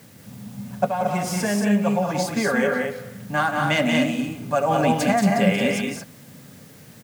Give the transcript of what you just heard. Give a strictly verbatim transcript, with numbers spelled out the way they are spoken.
About his sending the Holy Spirit, not many, but only ten days